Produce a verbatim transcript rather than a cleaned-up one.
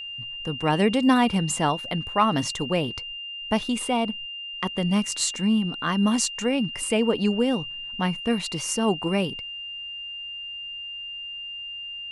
The brother denied himself and promised to wait. But he said, "At the next stream I must drink, say what you will. My thirst is so great."